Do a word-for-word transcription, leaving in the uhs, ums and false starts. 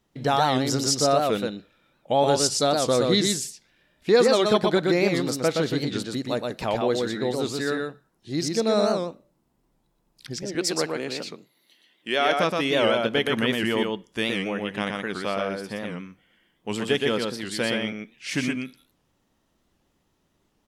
dimes and stuff and, and all this, this stuff. stuff. So, so he's if he has, he has another couple good games, and especially if he can just beat like the Cowboys or Eagles this year, he's, he's gonna he's gonna get some recognition. Yeah, I thought the uh, the Baker Mayfield thing where he kind of criticized him was ridiculous because he was saying shouldn't